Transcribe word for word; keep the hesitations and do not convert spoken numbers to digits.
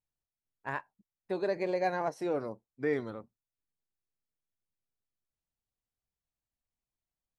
Ah, ¿tú crees que él le ganaba sí o no? Dímelo.